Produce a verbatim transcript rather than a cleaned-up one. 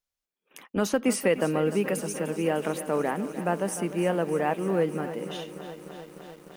No satisfet amb el vi que se servia al restaurant, va decidir elaborar-lo ell mateix.